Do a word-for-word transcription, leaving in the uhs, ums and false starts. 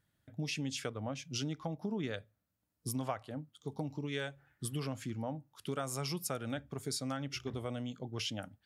musi mieć świadomość, że nie konkuruje z Nowakiem, tylko konkuruje z dużą firmą, która zarzuca rynek profesjonalnie przygotowanymi ogłoszeniami.